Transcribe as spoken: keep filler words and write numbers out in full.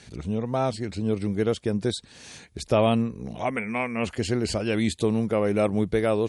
El señor Mas y el señor Junqueras, que antes estaban, hombre, no, no es que se les haya visto nunca bailar muy pegados,